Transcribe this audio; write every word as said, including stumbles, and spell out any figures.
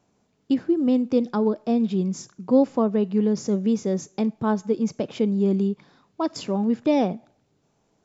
if we maintain our engines go for regular services and pass the inspection yearly what's wrong with that